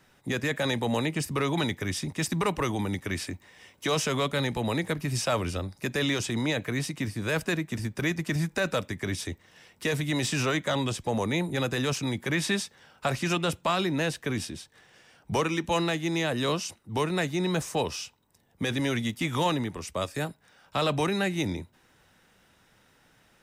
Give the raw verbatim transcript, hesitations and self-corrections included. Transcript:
Γιατί έκανε υπομονή και στην προηγούμενη κρίση και στην προ-προηγούμενη κρίση. Και όσο εγώ έκανα υπομονή, κάποιοι θησάβριζαν. Και τελείωσε η μία κρίση, και ήρθε η δεύτερη, και ήρθε η τρίτη, και ήρθε η τέταρτη κρίση. Και έφυγε η μισή ζωή κάνοντας υπομονή για να τελειώσουν οι κρίσεις, αρχίζοντας πάλι νέες κρίσεις. Μπορεί λοιπόν να γίνει αλλιώς, μπορεί να γίνει με φως, με δημιουργική γόνιμη προσπάθεια, αλλά μπορεί να γίνει.